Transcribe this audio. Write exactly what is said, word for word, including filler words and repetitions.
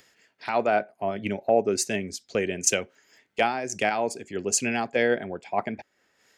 how that, uh, you know, all those things played in. So guys, gals, if you're listening out there and we're talking